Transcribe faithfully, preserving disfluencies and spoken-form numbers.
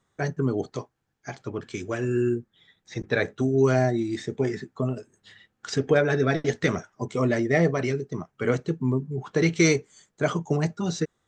realmente me gustó harto porque igual se interactúa y se puede, con, se puede hablar de varios temas, o, que, o la idea es variar de temas, pero este me gustaría que trabajos como estos se